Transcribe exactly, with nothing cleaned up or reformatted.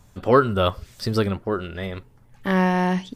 Important, though. Seems like an important name. Uh,